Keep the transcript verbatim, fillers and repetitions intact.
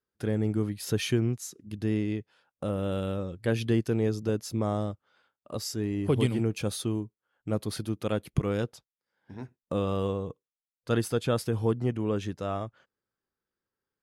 tréninkových sessions, kdy uh, každý ten jezdec má asi hodinu. hodinu času na to si tu trať projet. Mhm. Uh, tady ta část je hodně důležitá.